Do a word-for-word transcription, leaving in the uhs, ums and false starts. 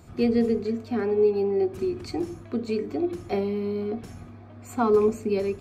Gecede cilt kendini yenilediği için bu cildin ee, sağlaması gerekiyor.